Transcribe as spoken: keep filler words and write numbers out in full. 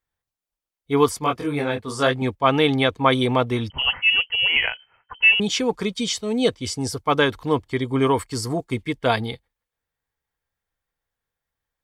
И вот смотрю я на эту заднюю панель не от моей модели. Ничего критичного нет, если не совпадают кнопки регулировки звука и питания.